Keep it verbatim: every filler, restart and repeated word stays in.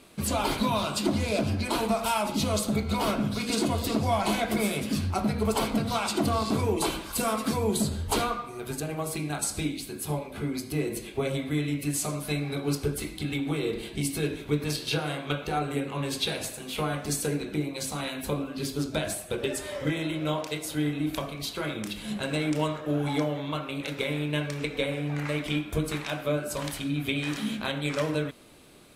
Yeah, you know that I've just begun. Reconstructing what happened. I think it was something like Tom Cruise, Tom Cruise, Tom. Has anyone seen that speech that Tom Cruise did, where he really did something that was particularly weird? He stood with this giant medallion on his chest and tried to say that being a Scientologist was best, but it's really not. It's really fucking strange. And they want all your money again and again. They keep putting adverts on T V, and you know they're